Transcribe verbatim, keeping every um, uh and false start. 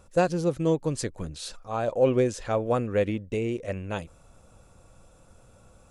That is of no consequence. I always have one ready day and night.